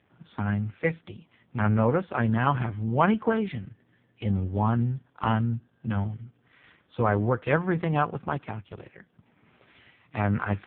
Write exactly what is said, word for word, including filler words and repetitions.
sine fifty. Now notice I now have one equation in one unknown. So I worked everything out with my calculator. And I